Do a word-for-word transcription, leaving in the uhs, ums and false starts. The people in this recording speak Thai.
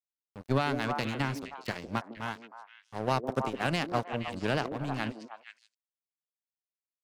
ผมคิดว่างานวิจัยนี้น่าสนใจมากๆเพราะว่าปกติแล้วเนี่ยเราคงเห็นอยู่แล้วแหละว่ามีงาน